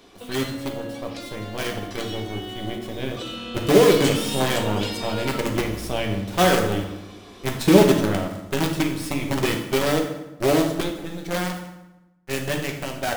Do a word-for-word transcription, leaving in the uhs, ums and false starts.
The agency works about the same way, but it goes over a few weeks, and then the door is going to slam on it. It's not anybody getting signed entirely until the draft. Then the teams see who they fill roles with in the draft, and then they come back